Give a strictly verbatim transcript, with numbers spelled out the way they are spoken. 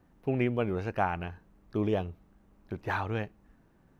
พรุ่งนี้วันหยุดราชการนะดูเรียงหยุดยาวด้วย